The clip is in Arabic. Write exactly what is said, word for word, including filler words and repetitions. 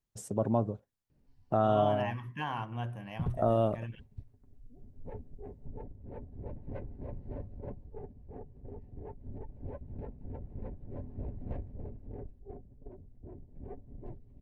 بس برمجة. ف اه انا عرفتها عامة، ايام ما كنت آه بتتكلم.